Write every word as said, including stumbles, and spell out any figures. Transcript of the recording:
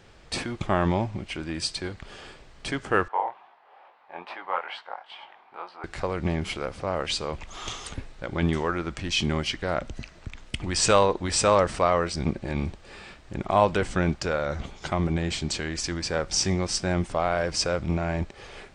two caramel, which are these two, two purple, and two butterscotch. Those are the color names for that flower, so that when you order the piece, you know what you got. We sell we sell our flowers in in, in all different uh, combinations here. You see we have single stem, five, seven, nine.